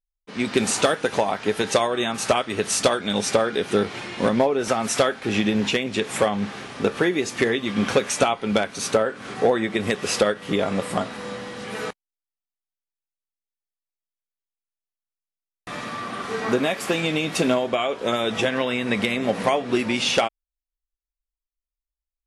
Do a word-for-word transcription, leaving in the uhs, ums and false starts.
You can start the clock. If it's already on stop, you hit start and it'll start. If the remote is on start because you didn't change it from the previous period, you can click stop and back to start, or you can hit the start key on the front. The next thing you need to know about uh, generally in the game will probably be shot.